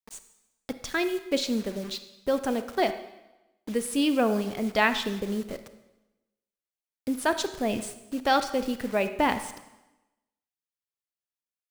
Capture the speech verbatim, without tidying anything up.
a tiny fishing village built on a cliff, with the sea rolling and dashing beneath it. In such a place he felt that he could write best.